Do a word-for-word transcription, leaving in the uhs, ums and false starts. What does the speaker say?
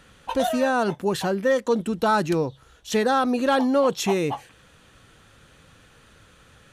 especial, pues saldré con tu tallo. Será mi gran noche.